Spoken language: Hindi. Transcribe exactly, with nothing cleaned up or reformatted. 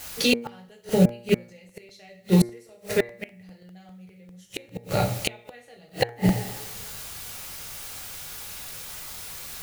की आदत होने की वजह से शायद दूसरे सॉफ्टवेयर में ढलना मेरे लिए मुश्किल होगा। क्या आपको ऐसा लगता है?